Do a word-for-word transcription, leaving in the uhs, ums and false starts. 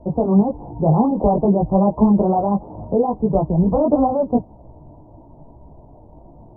Este lunes, ya a la una y cuarto, ya estaba controlada la situación. Y por otro lado,